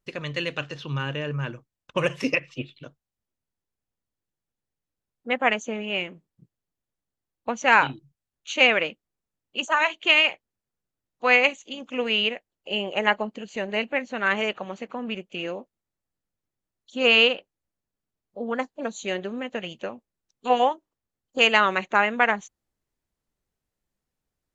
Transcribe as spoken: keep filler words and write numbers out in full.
prácticamente le parte su madre al malo, por así decirlo. Me parece bien. O sea, Sí, chévere. ¿Y sabes qué? Puedes incluir en, en la construcción del personaje, de cómo se convirtió, que hubo una explosión de un meteorito o que la mamá estaba embarazada